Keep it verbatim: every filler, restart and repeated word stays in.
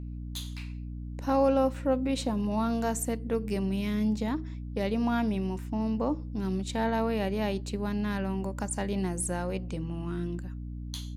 Paulo Frobisher Muwanga Ssedduge Muyanja yali mwami mufumbo nga mukyala we yali ayitibwa Nnaalongo Kasalina Zaawedde Muwanga.